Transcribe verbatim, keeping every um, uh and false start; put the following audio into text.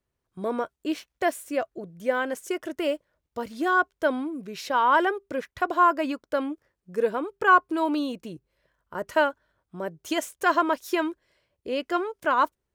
मम इष्टस्य उद्यानस्य कृते पर्याप्तं विशालं पृष्ठभागयुक्तं गृहं प्राप्नोमि इति, अथ मध्यस्थः मह्यं एकं प्राप्